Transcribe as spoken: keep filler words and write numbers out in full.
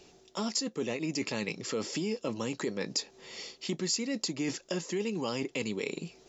After politely declining for fear of my equipment, he proceeded to give a thrilling ride anyway.